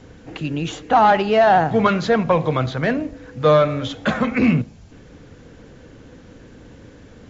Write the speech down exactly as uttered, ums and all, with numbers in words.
Quina història! Comencem pel començament? Doncs...